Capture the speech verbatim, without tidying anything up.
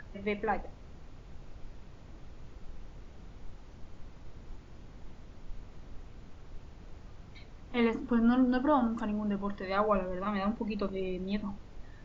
de playa. El, pues no, no he probado nunca ningún deporte de agua, la verdad, me da un poquito de miedo.